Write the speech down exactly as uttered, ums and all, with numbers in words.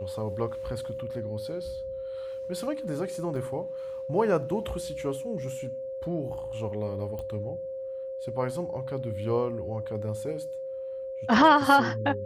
Bon, ça bloque presque toutes les grossesses. Mais c'est vrai qu'il y a des accidents des fois. Moi, il y a d'autres situations où je suis pour genre l'avortement. C'est par exemple en cas de viol ou en cas d'inceste. Je trouve que c'est-